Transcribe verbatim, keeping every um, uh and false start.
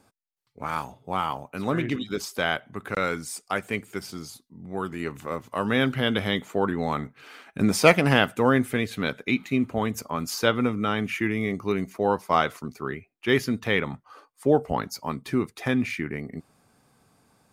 Wow. Wow. And let me give you this stat because I think this is worthy of, of our man Panda Hank forty-one. In the second half, Dorian Finney-Smith, eighteen points on seven of nine shooting, including four of five from three. Jason Tatum, four points on two of ten shooting.